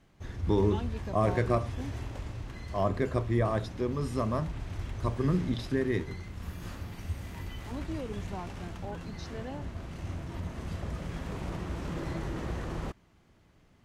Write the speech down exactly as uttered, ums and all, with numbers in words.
Bu arka kap arka kapıyı açtığımız zaman kapının içleri. Onu diyorum zaten. O içlere